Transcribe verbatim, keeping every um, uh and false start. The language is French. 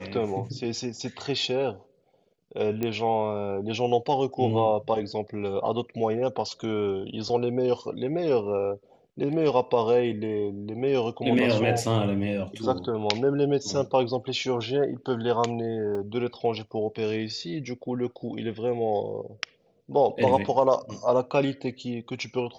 Exactement. C'est, c'est, c'est très cher. Euh, les gens, euh, les gens n'ont pas recours Mhm. à, par exemple, euh, à d'autres moyens parce que ils ont les meilleurs, les meilleurs, euh, les meilleurs appareils, les, les meilleures Les meilleurs recommandations. médecins, les meilleurs tout. Exactement. Même les médecins, Ouais. par exemple, les chirurgiens, ils peuvent les ramener euh, de l'étranger pour opérer ici. Du coup, le coût, il est vraiment, euh, bon, par Élevé. rapport à la, à la qualité qui, que tu peux retrouver